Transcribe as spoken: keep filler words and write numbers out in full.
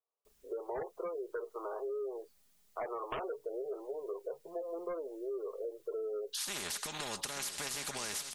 de monstruos y personajes anormales que hay en el mundo. Es como un mundo dividido entre... Sí, es como otra especie como de